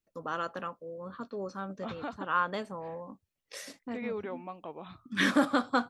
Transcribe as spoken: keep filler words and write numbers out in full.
또 말하더라고. 하도 사람들이 잘 안 해서. 그게 우리 엄마인가 봐.